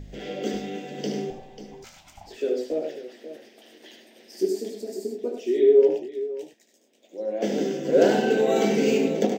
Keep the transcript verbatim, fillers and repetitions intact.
Show's fun. Super chill. Wherever.